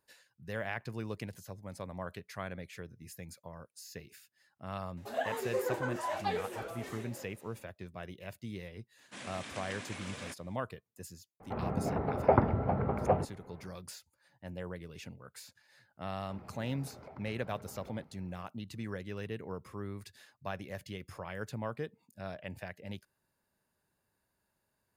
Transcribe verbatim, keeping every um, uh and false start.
they're actively looking at the supplements on the market, trying to make sure that these things are safe. Um, that said, supplements do not have to be proven safe or effective by the F D A uh, prior to being placed on the market. This is the opposite of how pharmaceutical drugs and their regulation works. Um, claims made about the supplement do not need to be regulated or approved by the F D A prior to market. Uh, in fact, any